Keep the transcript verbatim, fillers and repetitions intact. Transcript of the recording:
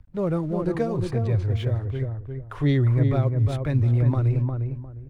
No, I don't want no, to go, said Jethro sharply, queering about and spending your money. money.